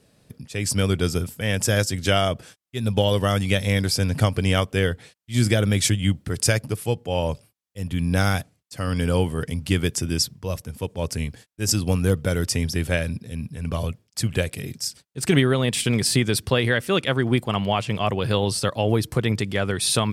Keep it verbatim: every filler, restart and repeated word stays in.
Chase Miller does a fantastic job getting the ball around. You got Anderson and company out there. You just got to make sure you protect the football and do not turn it over and give it to this Bluffton football team. This is one of their better teams they've had in, in, in about two decades. It's going to be really interesting to see this play here. I feel like every week when I'm watching Ottawa Hills, they're always putting together some